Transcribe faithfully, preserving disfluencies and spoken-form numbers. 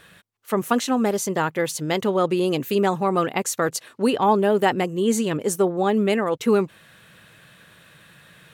From functional medicine doctors to mental well-being and female hormone experts, we all know that magnesium is the one mineral to improve.